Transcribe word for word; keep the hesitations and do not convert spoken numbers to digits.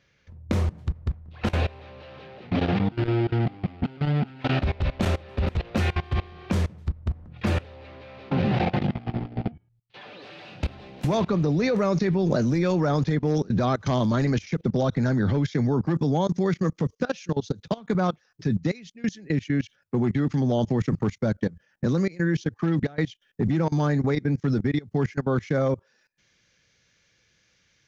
Welcome to Leo Roundtable at leo roundtable dot com. My name is Chip the Block, and I'm your host, and we're a group of law enforcement professionals that talk about today's news and issues, but we do it from a law enforcement perspective. And let me introduce the crew, guys, if you don't mind waving for the video portion of our show.